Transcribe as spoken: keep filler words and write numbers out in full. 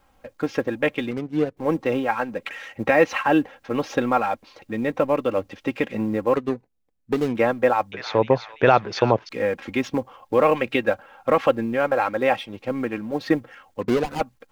قصه الباك اليمين دي منتهيه عندك. انت عايز حل في نص الملعب، لان انت برضه لو تفتكر ان برضه بيلينجهام بيلعب باصابه بيلعب باصابه في في جسمه، ورغم كده رفض انه يعمل عمليه عشان يكمل الموسم، وبيلعب